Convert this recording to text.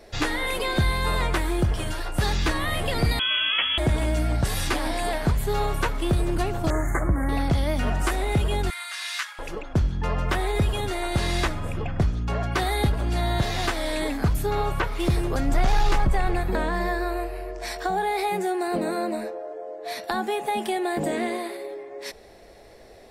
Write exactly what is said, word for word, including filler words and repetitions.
I'll be thanking my dad.